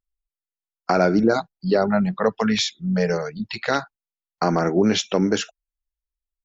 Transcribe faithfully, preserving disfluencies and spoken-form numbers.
A la vila hi ha una necròpolis meroítica amb algunes tombes curioses.